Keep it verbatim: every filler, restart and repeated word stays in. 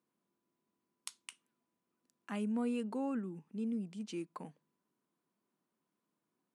Àìmọye góòlù nínú ìdíje kan.